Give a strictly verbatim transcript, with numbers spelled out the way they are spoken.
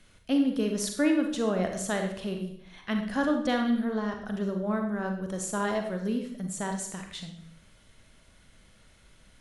Amy gave a scream of joy at the sight of Katie and cuddled down in her lap under the warm rug with a sigh of relief and satisfaction.